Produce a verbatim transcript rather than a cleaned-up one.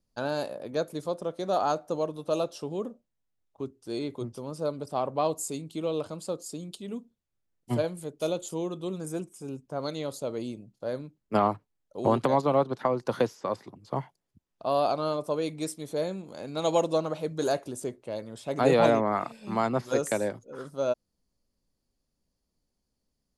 انا جات لي فتره كده قعدت برضو ثلاث شهور، كنت ايه كنت مثلا بتاع اربعة وتسعين كيلو ولا خمسة وتسعين كيلو، مم. فاهم؟ في الثلاث شهور دول نزلت ل تمانية وسبعين، فاهم؟ اه. هو انت وكان معظم الوقت بتحاول تخس اصلا، صح؟ اه انا طبيعة جسمي، فاهم ان انا برضو انا بحب الاكل سكة، يعني مش هكدب ايوه ايوه، عليك. مع, مع نفس بس الكلام.